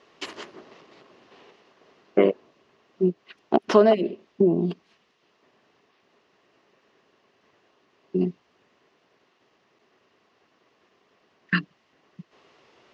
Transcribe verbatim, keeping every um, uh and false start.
네. 음. 어 저는 음. 네. 아.